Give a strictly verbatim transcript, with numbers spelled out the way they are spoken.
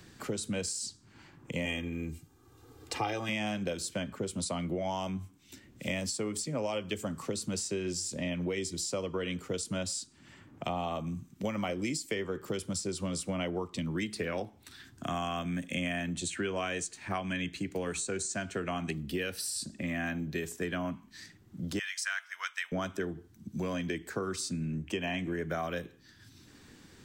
Christmas in Thailand. I've spent Christmas on Guam. And so we've seen a lot of different Christmases and ways of celebrating Christmas. Um, one of my least favorite Christmases was when I worked in retail, um, and just realized how many people are so centered on the gifts. And if they don't get exactly what they want, they're willing to curse and get angry about it.